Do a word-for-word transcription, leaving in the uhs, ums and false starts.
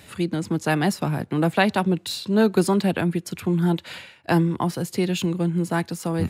zufrieden ist mit seinem Essverhalten oder vielleicht auch mit ne, Gesundheit irgendwie zu tun hat, ähm, aus ästhetischen Gründen sagt, sorry,